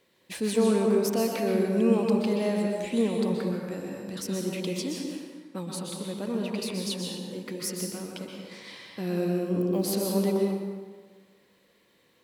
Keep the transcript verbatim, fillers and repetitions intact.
Faisions le constat que nous, en tant qu'élèves, puis en tant que personnel éducatif, ben, on ne se retrouvait pas dans l'éducation nationale et que c'était pas OK. Euh, on se rendait compte